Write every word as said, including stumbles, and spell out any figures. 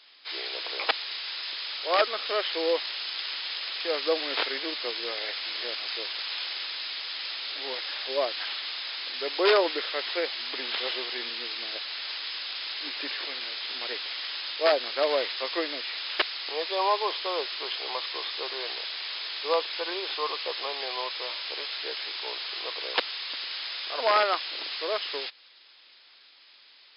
Ладно, хорошо. Сейчас домой приду, тогда я на то. Вот, ладно. ДБЛ, ДХЦ, блин, даже время не знаю. И телефон надо смотреть. Ладно, давай, спокойной ночи. Я тебе могу сказать точно московское время. двадцать три сорок одна минута, тридцать пять секунд, например. Нормально, хорошо.